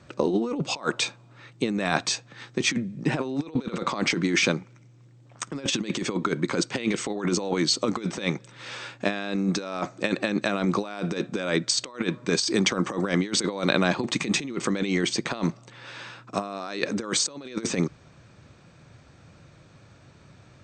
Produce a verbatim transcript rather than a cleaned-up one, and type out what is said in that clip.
a little part in that, that you had a little bit of a contribution. And that should make you feel good, because paying it forward is always a good thing. And uh, and, and and I'm glad that, that I started this intern program years ago, and, and I hope to continue it for many years to come. Uh, I, there are so many other things.